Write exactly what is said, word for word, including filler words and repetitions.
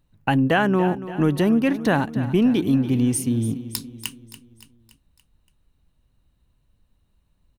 andano no jangirta bindi Ingilisi.